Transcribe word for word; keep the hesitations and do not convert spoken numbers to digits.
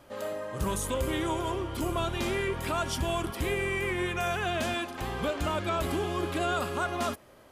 Ռոստովիում թումանի քաջորդին էր, բռնակալ թուրքը հարված